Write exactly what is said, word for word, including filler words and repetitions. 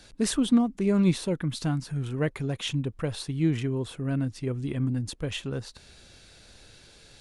This was not the only circumstance whose recollection depressed the usual serenity of the eminent specialist.